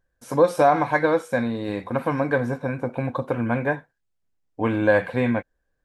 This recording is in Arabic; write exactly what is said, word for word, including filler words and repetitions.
بس بص، اهم حاجه بس يعني كنافه المانجا بالذات ان انت تكون مكتر المانجا والكريمه.